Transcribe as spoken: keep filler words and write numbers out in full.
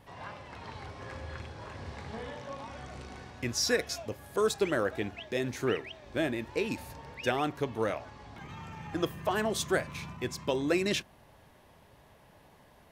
In sixth, the first American, Ben True. Then in eighth, Don Cabral. In the final stretch, it's Bellanish